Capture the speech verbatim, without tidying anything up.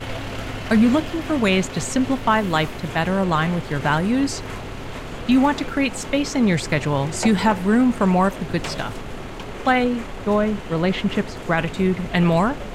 Are you looking for ways to simplify life to better align with your values? Do you want to create space in your schedule so you have room for more of the good stuff? Play, joy, relationships, gratitude, and more?